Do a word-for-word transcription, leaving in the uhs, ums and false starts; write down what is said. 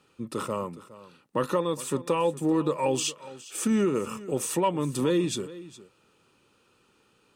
te gaan, maar kan het vertaald worden als vurig of vlammend wezen.